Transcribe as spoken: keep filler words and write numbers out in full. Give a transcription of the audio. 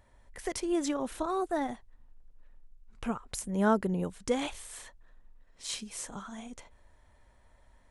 that he is your father. Perhaps in the agony of death, she sighed.